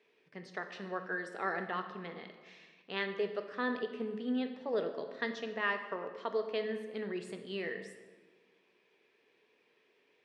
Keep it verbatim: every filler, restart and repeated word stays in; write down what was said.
Construction workers are undocumented, and they've become a convenient political punching bag for Republicans in recent years.